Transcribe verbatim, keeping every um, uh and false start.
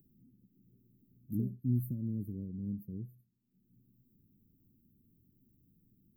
You, you saw me as a white man first.